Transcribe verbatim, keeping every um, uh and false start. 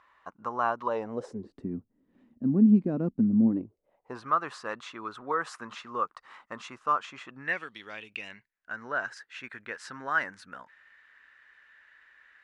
The lad lay and listened to, and when he got up in the morning, his mother said she was worse than she looked, and she thought she should never be right again unless she could get some lion's milk.